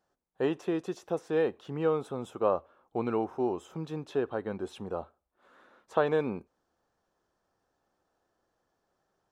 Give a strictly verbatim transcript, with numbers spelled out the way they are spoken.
에이치에이치 치타스의 김희연 선수가 오늘 오후 숨진 채 발견됐습니다. 사인은